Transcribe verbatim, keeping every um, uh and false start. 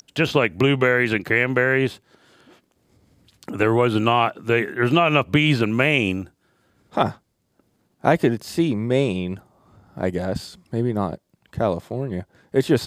just like blueberries and cranberries, there was not they, there's not enough bees in Maine. Huh. I could see Maine, I guess. Maybe not California. It's just